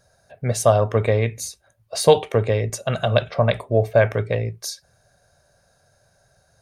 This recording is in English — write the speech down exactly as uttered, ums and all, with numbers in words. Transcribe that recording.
missile brigades, assault brigades and electronic warfare brigades.